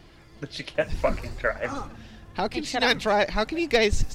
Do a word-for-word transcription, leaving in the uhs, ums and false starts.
But she can't fucking drive. How can she not drive? How can you guys